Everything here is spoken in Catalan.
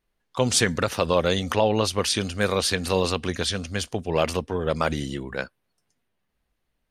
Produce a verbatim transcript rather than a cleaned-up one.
Com sempre, Fedora inclou les versions més recents de les aplicacions més populars del programari lliure.